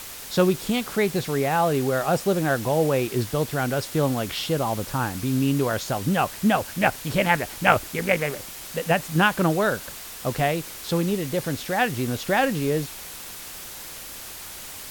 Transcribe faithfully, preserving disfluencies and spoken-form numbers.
So we can't create this reality where us living our goal way is built around us feeling like shit all the time, being mean to ourselves. No, no, no, you can't have that. No, you're, you're, you're. That's not going to work, okay? So we need a different strategy, and the strategy is